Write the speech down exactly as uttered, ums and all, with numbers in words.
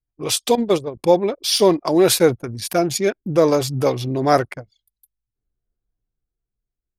Les tombes del poble són a una certa distància de les dels nomarques.